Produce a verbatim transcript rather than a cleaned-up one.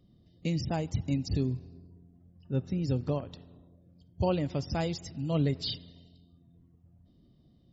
insight into the things of God. Paul emphasized knowledge.